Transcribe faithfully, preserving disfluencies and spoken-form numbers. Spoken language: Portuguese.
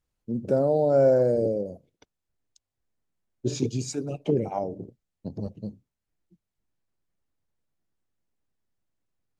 Então, é, decidi ser natural.